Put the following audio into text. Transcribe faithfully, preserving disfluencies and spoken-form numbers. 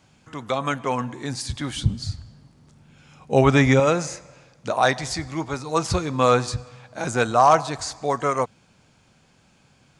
to government-owned institutions. Over the years, the I T C Group has also emerged as a large exporter of